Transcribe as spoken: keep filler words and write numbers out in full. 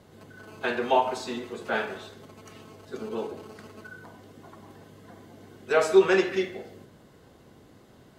and democracy was banished to the wilderness. There are still many people